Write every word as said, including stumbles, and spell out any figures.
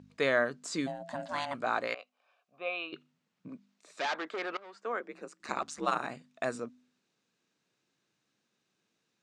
there to complain about it. They fabricated the whole story because cops lie as a